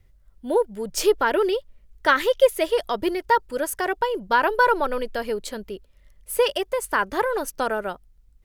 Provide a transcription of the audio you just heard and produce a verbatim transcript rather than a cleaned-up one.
ମୁଁ ବୁଝିପାରୁନି କାହିଁକି ସେହି ଅଭିନେତା ପୁରସ୍କାର ପାଇଁ ବାରମ୍ବାର ମନୋନୀତ ହେଉଛନ୍ତି। ସେ ଏତେ ସାଧାରଣ ସ୍ତରର।